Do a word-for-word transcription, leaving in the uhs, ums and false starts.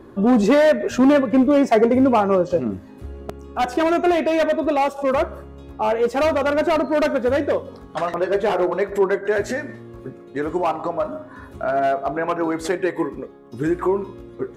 বুঝে শুনে কিন্তু এই সাইকেলটা কিন্তু বানানো হয়েছে। আজকে আমাদের তাহলে এটাই আপাতত লাস্ট প্রোডাক্ট, আর এছাড়াও দাদার কাছে আরো প্রোডাক্ট আছে তাই তো? আমাদের কাছে আরো অনেক প্রোডাক্ট আছে যেরকম আনকমন। আপনি আমাদের ওয়েবসাইটে ভিজিট করুন,